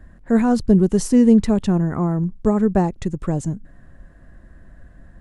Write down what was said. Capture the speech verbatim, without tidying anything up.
Her husband, with a soothing touch on her arm, brought her back to the present.